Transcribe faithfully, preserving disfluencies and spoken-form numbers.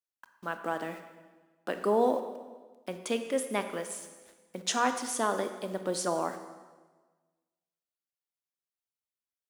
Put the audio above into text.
my brother. But go and take this necklace and try to sell it in the bazaar.